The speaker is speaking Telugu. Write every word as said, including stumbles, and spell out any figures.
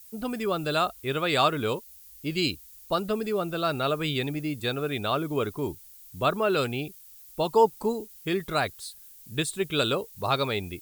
పంతొమ్మిది వందల ఇరవై ఆరులో, ఇది పంతొమ్మిది వందల నలభై ఎనిమిది జనవరి నాలుగు వరకు బర్మాలోని పకోక్కు హిల్ ట్రాక్ట్స్ డిస్ట్రిక్ట్లలో భాగమైంది.